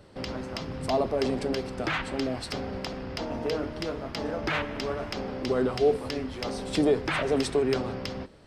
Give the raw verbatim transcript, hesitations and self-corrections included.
Fala pra gente onde é que tá. Deixa eu mostrar. Tem aqui, ó, na primeira parte do guarda-roupa. Guarda-roupa? Deixa eu te ver. Faz a vistoria lá.